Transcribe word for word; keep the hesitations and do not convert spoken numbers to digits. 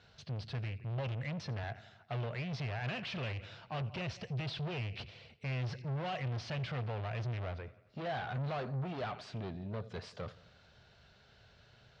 to the modern internet a lot easier. And actually, our guest this week is right in the centre of all that, isn't he, Ravi? Yeah, and like we absolutely love this stuff.